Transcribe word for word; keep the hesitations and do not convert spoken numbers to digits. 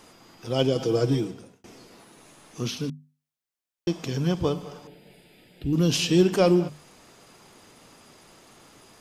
राजा तो राजा ही होता है। उसने कहने पर तूने शेर का रूप